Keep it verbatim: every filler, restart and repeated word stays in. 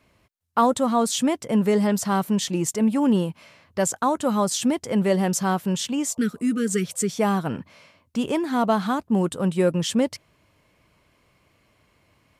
Autohaus Schmidt in Wilhelmshaven schließt im Juni. Das Autohaus Schmidt in Wilhelmshaven schließt nach über sechzig Jahren. Die Inhaber Hartmut und Jürgen Schmidt